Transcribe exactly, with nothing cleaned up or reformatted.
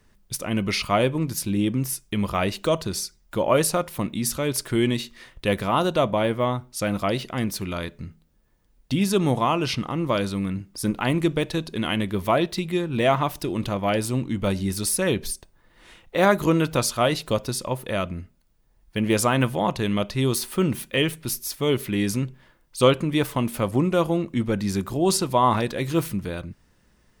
ist eine Beschreibung des Lebens im Reich Gottes, geäußert von Israels König, der gerade dabei war, sein Reich einzuleiten. Diese moralischen Anweisungen sind eingebettet in eine gewaltige, lehrhafte Unterweisung über Jesus selbst. Er gründet das Reich Gottes auf Erden. Wenn wir seine Worte in Matthäus fünf, elf bis zwölf lesen, sollten wir von Verwunderung über diese große Wahrheit ergriffen werden.